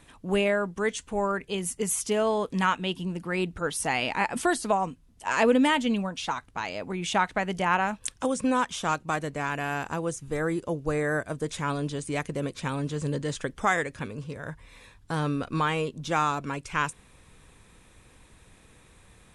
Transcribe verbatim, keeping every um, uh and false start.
where Bridgeport is, is still not making the grade per se. I, first of all, I would imagine you weren't shocked by it. Were you shocked by the data? I was not shocked by the data. I was very aware of the challenges, the academic challenges in the district prior to coming here. Um, my job, my task